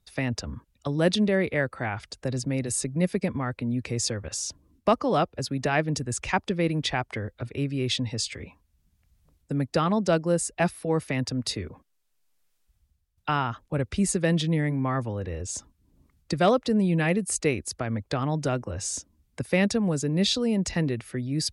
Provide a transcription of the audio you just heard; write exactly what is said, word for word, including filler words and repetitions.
Phantom, a legendary aircraft that has made a significant mark in U K service. Buckle up as we dive into this captivating chapter of aviation history. The McDonnell Douglas F four Phantom two. Ah, what a piece of engineering marvel it is. Developed in the United States by McDonnell Douglas, the Phantom was initially intended for use